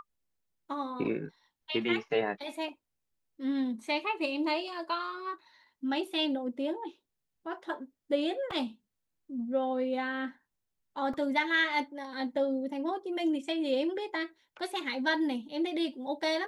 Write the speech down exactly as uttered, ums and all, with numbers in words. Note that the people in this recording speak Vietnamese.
Ờ, Thì xe thì đi khách xe ê, xe ừm, xe khách thì em thấy, ơ, có mấy xe nổi tiếng này, có Thuận Tiến này, rồi, à, ờ, từ Gia Lai à, à, từ Thành phố Hồ Chí Minh thì xe gì em hông biết ta, có xe Hải Vân này, em thấy đi cũng ô kê lắm.